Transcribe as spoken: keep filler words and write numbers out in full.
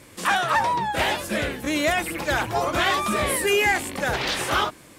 Fiesta! Siesta!